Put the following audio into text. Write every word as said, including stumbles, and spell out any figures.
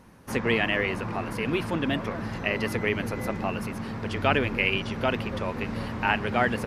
Disagree on areas of policy, and we have fundamental uh, disagreements on some policies, but you've got to engage, you've got to keep talking, and regardless